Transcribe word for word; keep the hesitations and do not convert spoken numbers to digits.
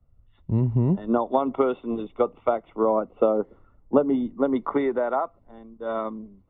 Mm-hmm. And not one person has got the facts right. So let me let me clear that up, and um,